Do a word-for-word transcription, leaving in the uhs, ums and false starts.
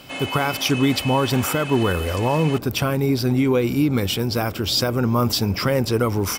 The craft should reach Mars in February, along with the Chinese and U A E missions after seven months in transit over